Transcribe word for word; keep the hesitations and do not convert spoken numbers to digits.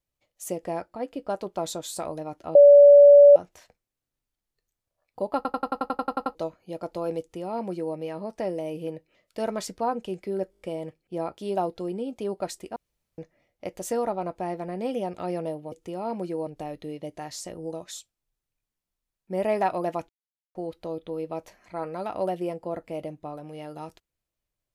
sekä kaikki katutasossa olevat alat. Coca-Cola, joka toimitti aamujuomia hotelleihin, törmäsi pankin kylkeen ja kiilautui niin tiukasti a**, että seuraavana päivänä neljän ajoneuvon aamujuon täytyi vetää se ulos. Merellä olevat huuhtoutuivat rannalla olevien korkeiden palmujen lat.